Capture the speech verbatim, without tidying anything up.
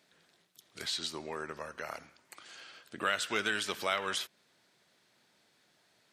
This is the word of our God. The grass withers, the flowers